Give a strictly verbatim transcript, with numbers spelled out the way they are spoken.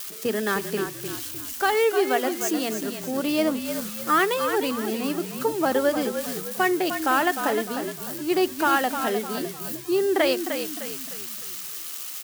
திருநாட்டில் கல்வி வளர்ச்சி என்று கூறியதும் அனைவரின் நினைவுக்கும் வருவது பண்டை கால கல்வி, இடைக்கால கல்வி, இன்றைய